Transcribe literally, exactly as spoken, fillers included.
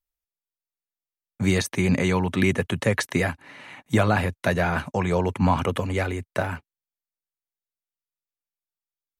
Viestiin ei ollut liitetty tekstiä ja lähettäjää oli ollut mahdoton jäljittää.